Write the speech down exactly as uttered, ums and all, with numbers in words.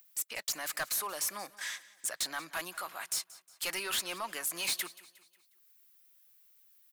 bezpieczne w kapsule snu, zaczynam panikować. Kiedy już nie mogę znieść